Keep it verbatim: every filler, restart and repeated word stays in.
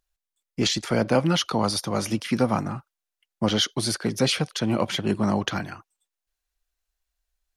Jeśli twoja dawna szkoła została zlikwidowana, możesz uzyskać zaświadczenie o przebiegu nauczania.